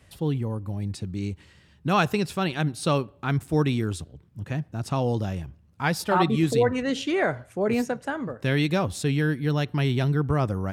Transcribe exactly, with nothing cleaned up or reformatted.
you're going to be. No, I think it's funny. I'm so I'm forty years old. Okay. That's how old I am. I started I'll be using forty this year, forty in September. There you go. So you're, you're like my younger brother, right?